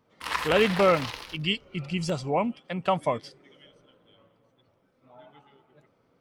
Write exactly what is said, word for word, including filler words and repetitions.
Let it burn. It, gi- it gives us warmth and comfort.